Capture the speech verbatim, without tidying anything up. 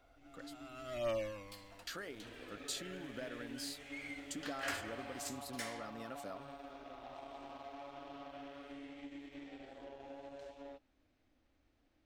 Chris. Uh, trade for two veterans, two guys who everybody seems to know around the N F L.